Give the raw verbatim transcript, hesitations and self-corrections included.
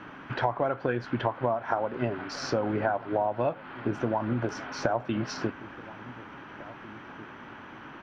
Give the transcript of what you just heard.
we talk about a place, we talk about how it ends. So we have lava is the one that's southeast.